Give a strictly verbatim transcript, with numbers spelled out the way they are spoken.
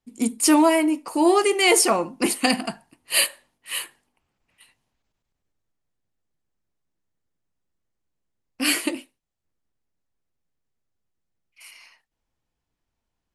一丁前にコーディネーションみたいな。